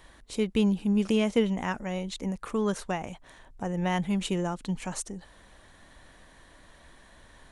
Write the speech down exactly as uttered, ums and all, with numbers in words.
She had been humiliated and outraged in the cruelest way by the man whom she loved and trusted.